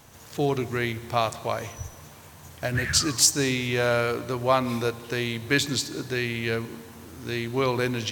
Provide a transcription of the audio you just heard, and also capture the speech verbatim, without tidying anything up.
four-degree pathway, and it's it's the uh, the one that the business the uh, the World Energy